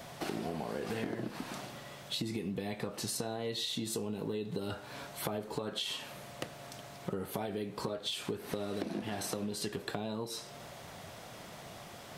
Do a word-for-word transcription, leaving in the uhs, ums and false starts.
Momo right there. She's getting back up to size. She's the one that laid the five clutch or five egg clutch with uh, the Pastel Mystic of Kyle's.